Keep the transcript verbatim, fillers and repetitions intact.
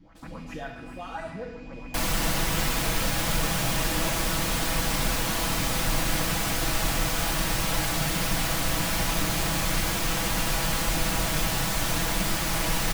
Chapter five.